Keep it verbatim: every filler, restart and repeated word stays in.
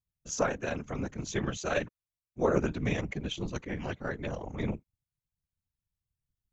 side then, from the consumer side, what are the demand conditions looking like right now? I mean,